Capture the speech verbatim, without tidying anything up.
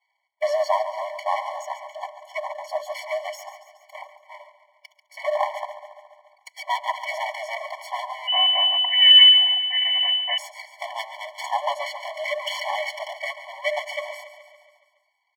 Es ist eine so kleine Sache dran. Ich glaube, das soll so schwierig sein. Es würde einfach. Ich meine, auf dieser Seite sind wir zwei Euro. Wenn man mit Trauer sich unter den Himmel schleicht oder irgendwo relativ